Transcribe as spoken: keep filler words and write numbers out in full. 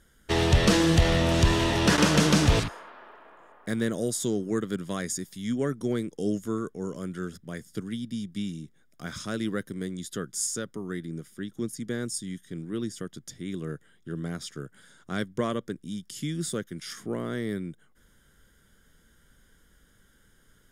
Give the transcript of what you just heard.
And then also a word of advice, if you are going over or under by three D B, I highly recommend you start separating the frequency bands so you can really start to tailor your master. I've brought up an E Q so I can try and